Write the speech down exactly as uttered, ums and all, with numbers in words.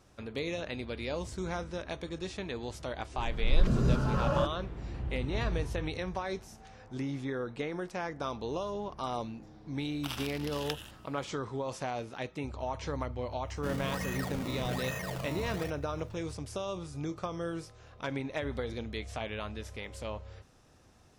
on the beta. Anybody else who has the Epic Edition, it will start at five A M so definitely hop on. And yeah, man, send me invites. Leave your gamer tag down below. Um, me, Daniel, I'm not sure who else has. I think Ultra, my boy Ultra Master, he's gonna be on it. And yeah, man, I'm down to play with some subs, newcomers. I mean, everybody's gonna be excited on this game. So